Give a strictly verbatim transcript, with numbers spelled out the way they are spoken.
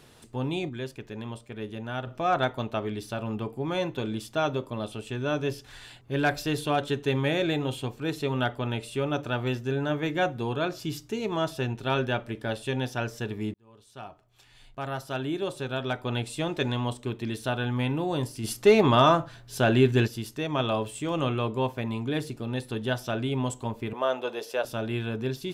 disponibles que tenemos que rellenar para contabilizar un documento. El listado con las sociedades. El acceso H T M L nos ofrece una conexión a través del navegador al sistema central de aplicaciones al servidor S A P. Para salir o cerrar la conexión tenemos que utilizar el menú en sistema, salir del sistema, la opción o log off en inglés, y con esto ya salimos confirmando desea salir del sistema.